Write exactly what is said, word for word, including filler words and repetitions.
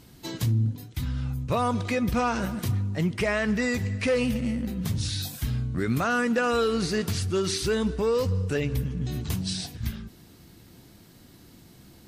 Pumpkin pie and candy canes remind us it's the simple things